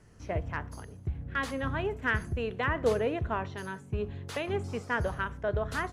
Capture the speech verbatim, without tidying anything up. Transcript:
شرکت کنید. هزینه‌های تحصیل در دوره کارشناسی بین سیصد و هفتاد و هشت